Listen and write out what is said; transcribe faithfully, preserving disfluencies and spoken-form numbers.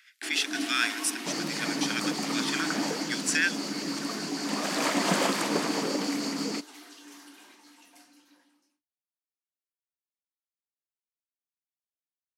כפי שכתבה היועצת המשפטית לממשלה בתגובה שלה, יוצר...